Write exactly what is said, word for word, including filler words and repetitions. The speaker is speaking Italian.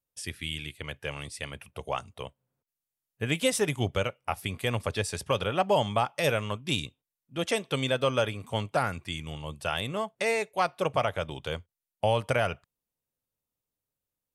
questi fili che mettevano insieme tutto quanto. Le richieste di Cooper, affinché non facesse esplodere la bomba, erano di duecentomila dollari in contanti in uno zaino e quattro paracadute, oltre al